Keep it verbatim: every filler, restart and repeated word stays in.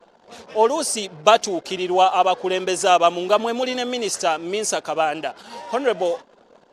oluusi batuukirirwa abakulembeze abamu nga mwe muli ne Minisita Minsa Kabanda. Honorable